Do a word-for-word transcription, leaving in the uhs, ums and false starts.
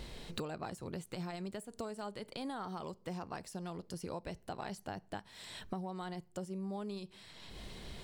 tulevaisuudessa tehdä ja mitä sä toisaalta et enää halua tehdä, vaikka se on ollut tosi opettavaista. Että mä huomaan, että tosi moni